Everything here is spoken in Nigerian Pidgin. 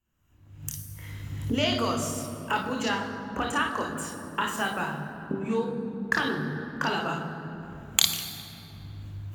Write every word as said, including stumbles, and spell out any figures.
Lagos, Abuja, Port Harcourt, Asaba, Uyo, Kano, Calabar.